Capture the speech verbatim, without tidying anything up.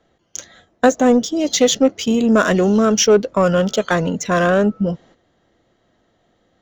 از تنگی چشم پیل معلومم شد آنان که غنی‌ترند